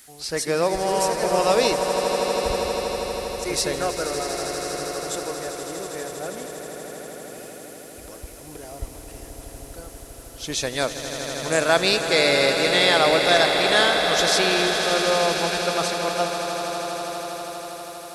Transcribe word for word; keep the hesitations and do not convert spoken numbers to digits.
Se quedó como, como David. Sí, sí, no, pero la conoce por mi apellido, que es Rami, y por mi nombre ahora más que nunca. Sí, señor. Un Rami que tiene a la vuelta de la esquina, no sé si uno de los momentos más importantes